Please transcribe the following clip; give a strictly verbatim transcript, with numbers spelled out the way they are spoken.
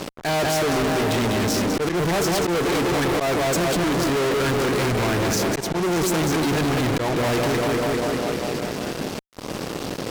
Absolutely genius. But the composite score of eight point five, it's actually zero earned an A minus. It's one of those things that even when you don't like it,